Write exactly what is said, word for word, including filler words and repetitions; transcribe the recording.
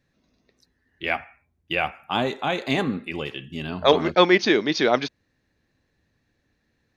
Yeah. Yeah. I, I am elated, you know? Oh, uh, oh, me too. Me too. I'm just,